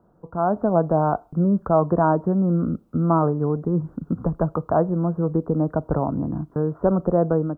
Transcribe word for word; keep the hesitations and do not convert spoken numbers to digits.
pokazala da mi kao građani, mali ljudi, da tako kažem, možemo biti neka promjena. Samo treba imati